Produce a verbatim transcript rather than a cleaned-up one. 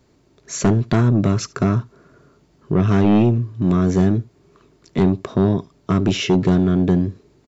Santa Bhaskar, Rahayu Mahzam, and Paul Abisheganaden.